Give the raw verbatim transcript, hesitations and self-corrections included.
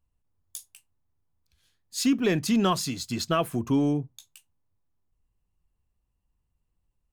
See plenty nurses dey snap photo.